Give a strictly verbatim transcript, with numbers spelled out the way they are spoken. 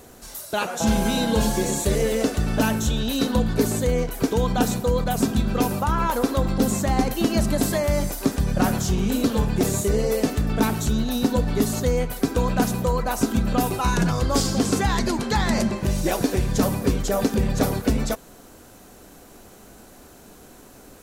Pra te enlouquecer, pra te enlouquecer, todas, todas que provaram não conseguem esquecer. Pra te enlouquecer, pra te enlouquecer, todas, todas que provaram não conseguem o quê? E é o peito, é o peito, é o peito, é o peito.